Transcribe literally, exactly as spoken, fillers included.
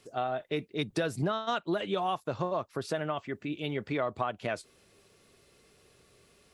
uh, it it does not let you off the hook for sending off your P in your P R podcast